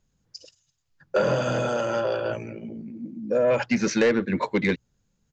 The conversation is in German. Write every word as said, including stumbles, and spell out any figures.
Ähm, ach, dieses Label mit dem Krokodil.